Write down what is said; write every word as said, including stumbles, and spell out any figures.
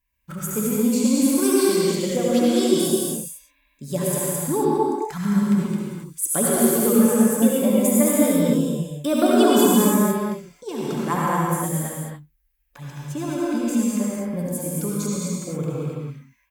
Просто люди еще не слышали, что я уже есть. Я засну, кому-нибудь, спою свое разноцветное настроение, и обо мне узнают, и обрадуются. Полетела песенка на цветочном поле.